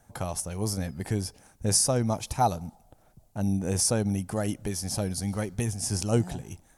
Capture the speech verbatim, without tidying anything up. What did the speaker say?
podcast though, wasn't it? Because there's so much talent and there's so many great business owners and great businesses locally.